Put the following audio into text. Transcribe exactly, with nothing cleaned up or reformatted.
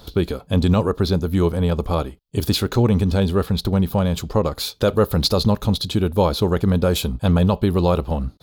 speaker and do not represent the view of any other party. If this recording contains reference to any financial products, that reference does not constitute advice or recommendation and may not be relied upon.